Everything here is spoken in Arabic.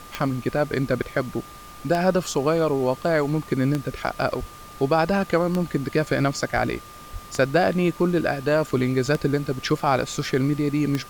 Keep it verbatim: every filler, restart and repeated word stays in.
من كتاب انت بتحبه. ده هدف صغير وواقعي وممكن ان انت تحققه، وبعدها كمان ممكن تكافئ نفسك عليه. صدقني كل الاهداف والانجازات اللي انت بتشوفها على السوشيال ميديا دي مش